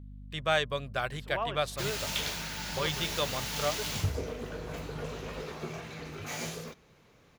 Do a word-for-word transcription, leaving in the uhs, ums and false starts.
କାଟିବା ଏବଂ ଦାଢ଼ି କାଟିବା ସହିତ ବୈଦିକ ମନ୍ତ୍ର